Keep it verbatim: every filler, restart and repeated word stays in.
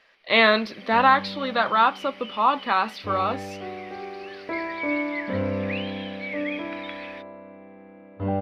And that actually, that wraps up the podcast for us.